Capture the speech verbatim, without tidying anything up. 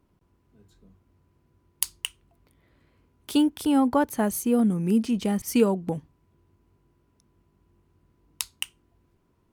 Kínkín ọgọ́ta sí ọ̀nà méjì já sí ọgbọ̀n.